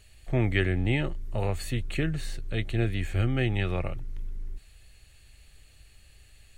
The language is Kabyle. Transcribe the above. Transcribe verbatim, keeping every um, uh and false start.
ungal-nni ɣef tikkelt akken ad yefhem ayen yeḍran.